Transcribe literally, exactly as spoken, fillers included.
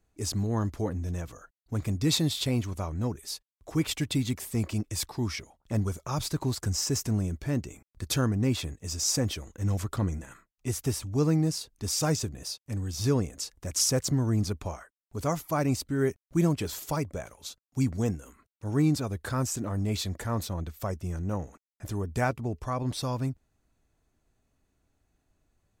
is more important than ever. When conditions change without notice, quick strategic thinking is crucial. And with obstacles consistently impending, determination is essential in overcoming them. It's this willingness, decisiveness, and resilience that sets Marines apart. With our fighting spirit, we don't just fight battles, we win them. Marines are the constant our nation counts on to fight the unknown. And through adaptable problem solving,